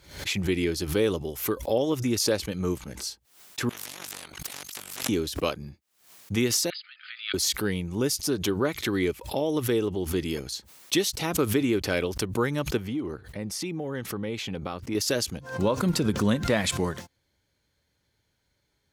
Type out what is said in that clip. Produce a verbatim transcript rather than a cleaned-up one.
videos available for all of the assessment movements. To review them, tap the Videos button. The assessment video screen lists a directory of all available videos. Just tap a video title to bring up the viewer and see more information about the assessment. Welcome to the Glint dashboard.